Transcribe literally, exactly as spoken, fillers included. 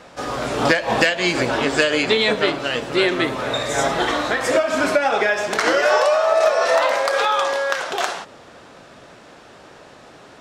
That, that easy. It's that easy. D M B. D M B. Thanks so much for this battle, guys.